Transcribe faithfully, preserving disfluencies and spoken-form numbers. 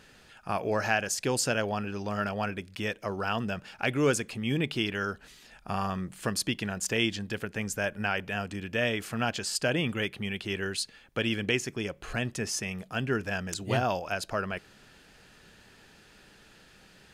uh, or had a skill set I wanted to learn. I wanted to get around them. I grew as a communicator um, from speaking on stage and different things that now I now do today, from not just studying great communicators, but even basically apprenticing under them as well yeah. as part of my